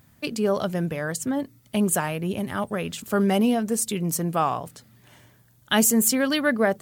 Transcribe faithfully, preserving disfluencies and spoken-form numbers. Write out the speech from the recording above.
A great deal of embarrassment, anxiety, and outrage for many of the students involved. I sincerely regret